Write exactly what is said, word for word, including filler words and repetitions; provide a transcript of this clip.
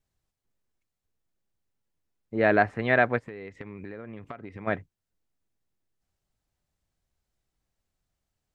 Y a la señora pues se, se le da un infarto y se muere.